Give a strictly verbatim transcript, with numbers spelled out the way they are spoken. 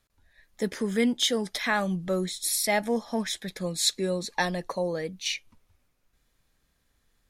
The provincial town boasts several hospitals, schools and a college.